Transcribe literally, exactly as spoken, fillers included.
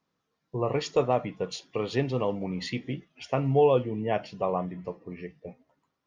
La resta d'hàbitats presents en el municipi estan molt allunyats de l'àmbit del projecte.